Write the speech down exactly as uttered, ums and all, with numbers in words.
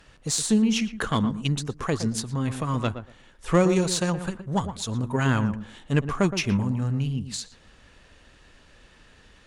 As soon as you come into the presence of my father, throw yourself at once on the ground and approach him on your knees.